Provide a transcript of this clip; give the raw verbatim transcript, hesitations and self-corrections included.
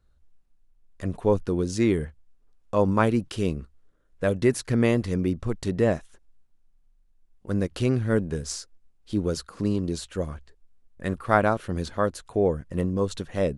And quoth the Wazir, O mighty king, thou didst command him be put to death. When the king heard this, he was clean distraught, and cried out from his heart's core and in most of heads,